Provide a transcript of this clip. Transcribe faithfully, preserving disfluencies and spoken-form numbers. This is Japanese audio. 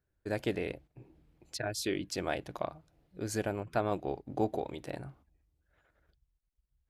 だけで、チャーシューいちまいとか、うずらの卵ごこみたいな。